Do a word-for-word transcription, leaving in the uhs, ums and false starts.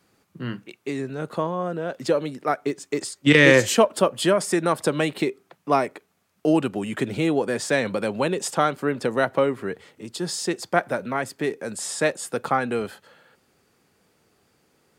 mm. in the corner. Do you know what I mean? Like it's it's yeah. it's chopped up just enough to make it like audible. You can hear what they're saying, but then when it's time for him to rap over it, it just sits back that nice bit and sets the kind of